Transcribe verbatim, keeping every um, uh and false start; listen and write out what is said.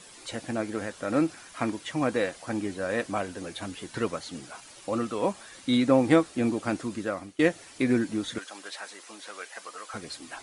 재편하기로 했다는 한국 청와대 관계자의 말 등을 잠시 들어봤습니다. 오늘도 이동혁, 영국한 두 기자와 함께 이들 뉴스를 좀 더 자세히 분석을 해보도록 하겠습니다.